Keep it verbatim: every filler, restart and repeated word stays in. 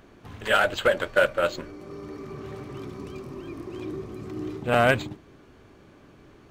Yeah, I had to switch into third person. Dad.